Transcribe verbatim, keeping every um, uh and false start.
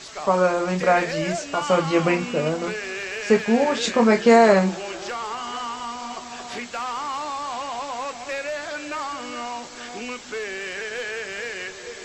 Pra lembrar disso, passar o dia brincando. Você curte? Como é que é?